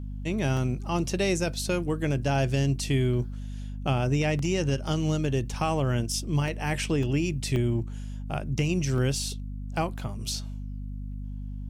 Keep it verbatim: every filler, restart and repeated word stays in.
On, on today's episode, we're going to dive into uh, the idea that unlimited tolerance might actually lead to uh, dangerous outcomes.